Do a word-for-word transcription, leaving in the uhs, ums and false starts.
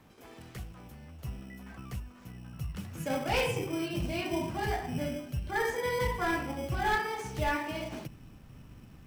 So basically, they will put the person in the front will put on this jacket,